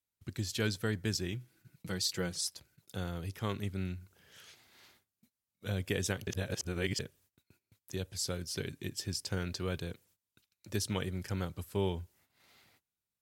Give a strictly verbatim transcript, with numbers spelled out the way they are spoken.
because Joe's very busy, very stressed. Uh, he can't even uh, get his actors to exit the episode, so it's his turn to edit. This might even come out before